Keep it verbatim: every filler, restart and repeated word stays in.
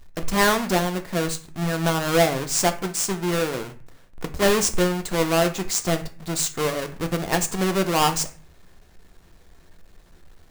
A town down the coast near Monterey suffered severely, the place being to a large extent destroyed, with an estimated loss